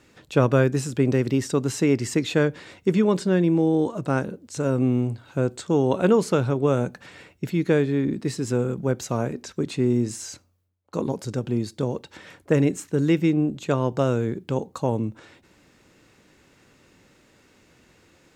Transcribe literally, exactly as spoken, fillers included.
Jarbo, this has been David Eastaugh, the C eighty-six Show. If you want to know any more about um, her tour and also her work, if you go to, this is a website which is got lots of W's dot, then it's the living jarbo dot com.